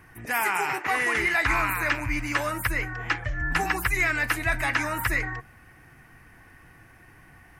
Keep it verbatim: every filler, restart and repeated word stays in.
Sikukupakulila yonse mubiri yonse Kumusia na chilaka yonse